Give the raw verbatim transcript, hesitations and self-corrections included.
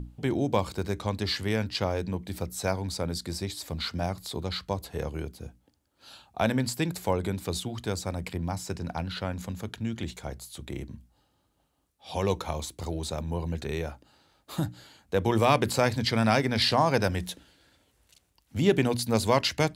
Beobachtete konnte schwer entscheiden, ob die Verzerrung seines Gesichts von Schmerz oder Spott herrührte. Einem Instinkt folgend versuchte er seiner Grimasse den Anschein von Vergnüglichkeit zu geben. »Holocaust-Prosa«, murmelte er. »Der Boulevard bezeichnet schon ein eigenes Genre damit. Wir benutzen das Wort spöttisch.